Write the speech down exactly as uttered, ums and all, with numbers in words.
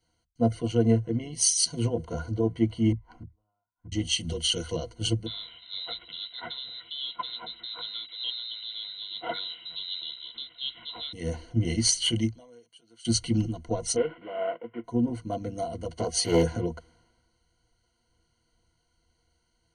na tworzenie miejsc w żłobkach do opieki dzieci do trzech lat, żeby nie miejsc, czyli mamy przede wszystkim na płace dla opiekunów, mamy na adaptację lokalną.